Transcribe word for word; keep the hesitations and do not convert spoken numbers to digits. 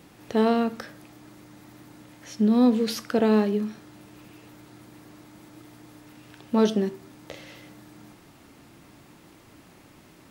Так, знову з краю. Можна